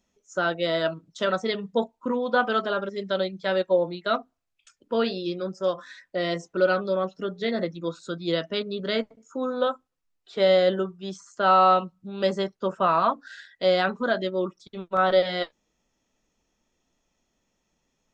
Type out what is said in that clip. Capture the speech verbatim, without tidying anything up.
Sa che c'è una serie un po' cruda, però te la presentano in chiave comica. Poi, non so, eh, esplorando un altro genere, ti posso dire Penny Dreadful, che l'ho vista un mesetto fa, e ancora devo ultimare